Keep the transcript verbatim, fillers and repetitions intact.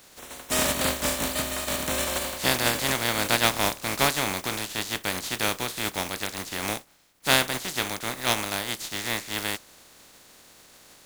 亲爱的听众朋友们，大家好，很高兴我们共同学习本期的波斯语广播教程节目。在本期节目中，让我们来一起认识一位